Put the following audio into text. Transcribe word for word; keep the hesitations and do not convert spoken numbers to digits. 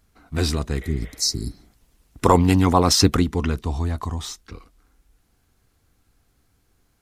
ve Zlaté klípci. Proměňovala se prý podle toho, jak rostl.